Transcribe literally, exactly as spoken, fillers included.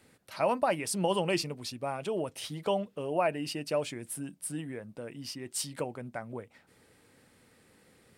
台湾吧也是某种类型的补习班啊，就我提供额外的一些教学资资源的一些机构跟单位。